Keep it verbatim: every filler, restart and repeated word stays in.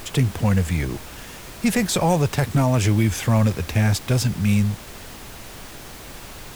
interesting point of view. He thinks all the technology we've thrown at the task doesn't mean